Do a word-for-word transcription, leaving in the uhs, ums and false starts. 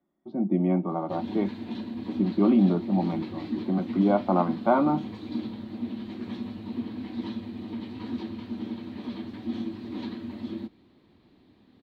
Sentimiento, la verdad es que se sintió lindo ese momento. Así que me fui hasta la ventana.